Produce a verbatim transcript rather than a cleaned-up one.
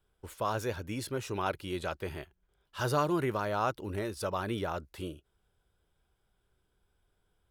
حفاظ حدیث میں شمار کیے جاتے ہیں۔ ہزاروں روایات انہیں زبانی یاد تھیں۔